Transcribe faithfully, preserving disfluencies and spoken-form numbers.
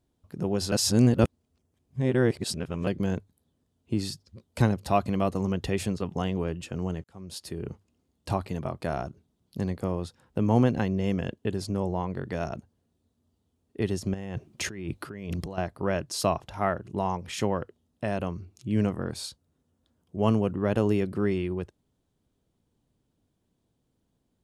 There was a sin later. He's a segment. He's kind of talking about the limitations of language and when it comes to talking about God. And it goes, the moment I name it, it is no longer God. It is man, tree, green, black, red, soft, hard, long, short, atom, universe. One would readily agree with